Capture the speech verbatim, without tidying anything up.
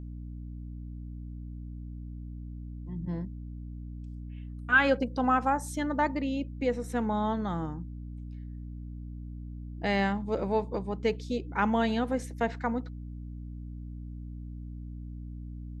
Uhum. Ai, eu tenho que tomar a vacina da gripe essa semana. É, vou- eu vou, eu vou ter que. Amanhã vai, ser- vai ficar muito